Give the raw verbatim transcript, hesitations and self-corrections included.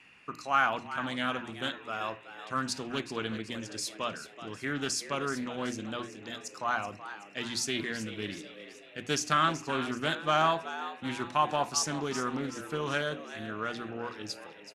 Her cloud, coming out of the vent valve, turns to liquid and begins to sputter. You'll hear this sputtering noise and note the dense cloud, as you see here in the video. At this time, close your vent valve, use your pop-off assembly to remove the fill head, and your reservoir is full.